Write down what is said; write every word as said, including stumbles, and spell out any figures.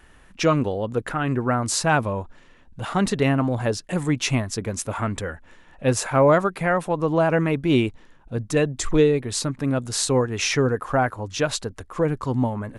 jungle of the kind around Tsavo, the hunted animal has every chance against the hunter, as however careful the latter may be, a dead twig or something of the sort is sure to crackle just at the critical moment